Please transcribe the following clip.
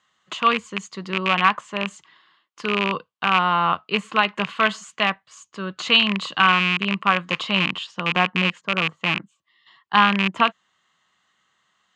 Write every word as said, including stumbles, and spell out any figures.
choices to do and access to uh, it's like the first steps to change and being part of the change. So that makes total sense. And talk